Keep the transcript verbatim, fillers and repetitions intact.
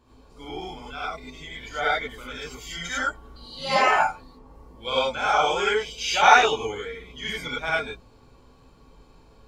Cool, will now continue to drag into financial future? Yeah! Well, now there's Child Away, using the patented